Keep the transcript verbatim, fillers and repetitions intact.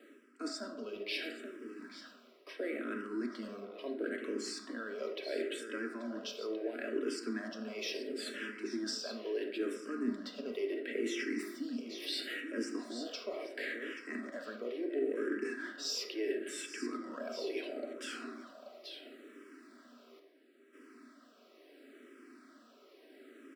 Assemblage. Crayon-licking pumpernickel stereotypes divulge their wildest imaginations to the assemblage of unintimidated pastry thieves as the whole truck and everybody aboard skids to a gravelly halt.